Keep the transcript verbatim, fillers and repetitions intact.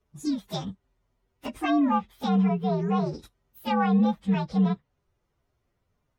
Houston. The plane left San Jose late, so I missed my connect.